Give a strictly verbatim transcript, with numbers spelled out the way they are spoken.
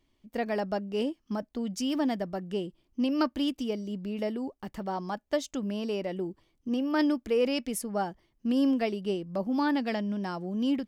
ಚಿತ್ರಗಳ ಬಗ್ಗೆ ಮತ್ತು ಜೀವನದ ಬಗ್ಗೆ ನಿಮ್ಮ ಪ್ರೀತಿಯಲ್ಲಿ ಬೀಳಲು ಅಥವಾ ಮತ್ತಷ್ಟು ಮೇಲೇರಲು ನಿಮ್ಮನ್ನು ಪ್ರೇರೇಪಿಸುವ ಮೀಮ್ಗಳಿಗೆ ಬಹುಮಾನಗಳನ್ನು ನಾವು ನೀಡುತ್ತೇವೆ.